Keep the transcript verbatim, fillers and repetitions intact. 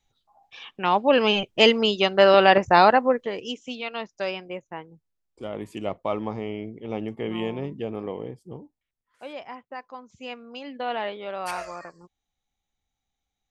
No, por mi- el millón de dólares ahora, porque, ¿y si yo no estoy en diez años? Claro, y si la palmas en el año que viene, No. ya no lo ves, ¿no? Oye, hasta con cien mil dólares yo lo hago ahora mismo.